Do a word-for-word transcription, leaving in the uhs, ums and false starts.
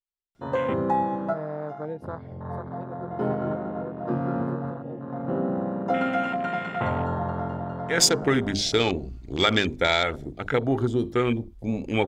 آه بل صح صح Essa proibição lamentável acabou resultando com uma